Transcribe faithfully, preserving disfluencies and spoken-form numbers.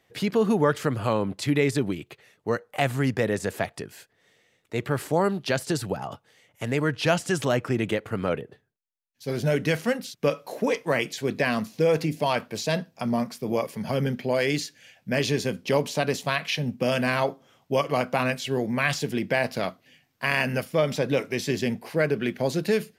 People who worked from home two days a week were every bit as effective. They performed just as well, and they were just as likely to get promoted. So there's no difference, but quit rates were down thirty-five percent amongst the work-from-home employees. Measures of job satisfaction, burnout, work-life balance are all massively better. And the firm said, look, this is incredibly positive.